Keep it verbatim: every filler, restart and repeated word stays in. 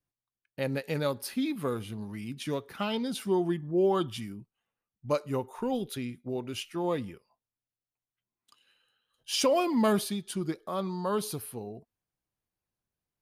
And the N L T version reads, your kindness will reward you, but your cruelty will destroy you. Showing mercy to the unmerciful